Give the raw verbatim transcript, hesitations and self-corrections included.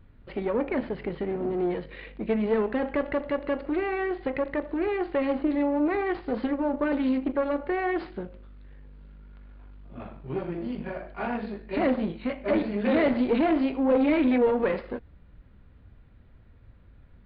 que hi ha aquestes que serien niñas i que dizeu cat, cat, cat, cat, cat, curesta, cat, cat, curesta, hai zile o mesta, srgou paligiti per la testa. Vous avez dit Hezi, Hezi, Hezi, Hezi, ou Hezi, ou West.